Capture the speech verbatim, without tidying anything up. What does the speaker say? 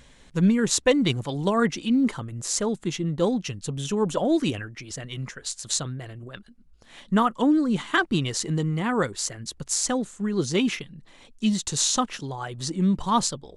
The mere spending of a large income in selfish indulgence absorbs all the energies and interests of some men and women. Not only happiness in the narrow sense, but self-realization is to such lives impossible.